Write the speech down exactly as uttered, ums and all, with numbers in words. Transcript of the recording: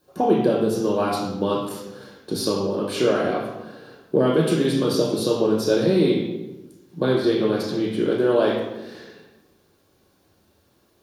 probably done this in the last month to someone, I'm sure I have, where I've introduced myself to someone and said, hey, my name's Daniel, nice to meet you. And they're like,